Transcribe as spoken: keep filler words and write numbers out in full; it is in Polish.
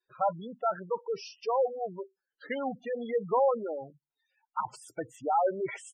habitach do kościołów chyłkiem je gonią, a w specjalnych